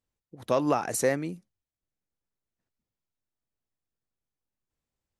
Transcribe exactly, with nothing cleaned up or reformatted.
وطلع اسامي.